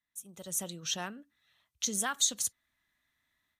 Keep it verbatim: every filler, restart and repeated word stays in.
z interesariuszem, czy zawsze